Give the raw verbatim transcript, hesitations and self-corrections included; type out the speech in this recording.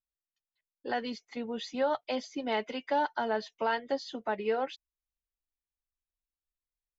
La distribució és simètrica a les plantes superiors.